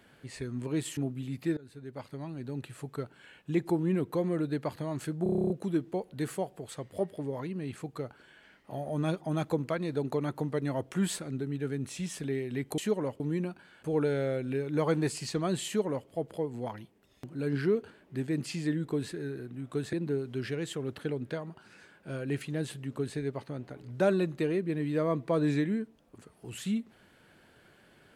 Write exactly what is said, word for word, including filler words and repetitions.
C'est une vraie mobilité dans ce département et donc il faut que les communes, comme le département fait beaucoup d'efforts pour sa propre voirie, mais il faut qu'on on accompagne et donc on accompagnera plus en deux mille vingt-six les, les communes sur leur commune pour le, le, leur investissement sur leur propre voirie. L'enjeu des vingt-six élus conseil, du conseil de, de gérer sur le très long terme euh, les finances du conseil départemental. Dans l'intérêt, bien évidemment, pas des élus, enfin, aussi,